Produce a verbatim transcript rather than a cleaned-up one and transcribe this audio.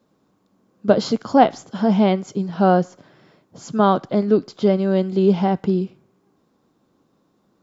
but she clasped her hands in hers smiled and looked genuinely happy